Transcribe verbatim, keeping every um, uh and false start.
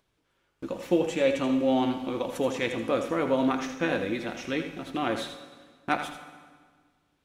We've got forty-eight on one, or we've got forty-eight on both. Very well matched pair these, actually. That's nice. That's